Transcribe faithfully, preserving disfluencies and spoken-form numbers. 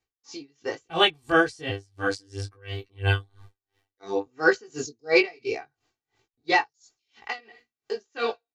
to use this. I like Versus. Versus is great, you know. Oh, Versus is a great idea. Yes. And so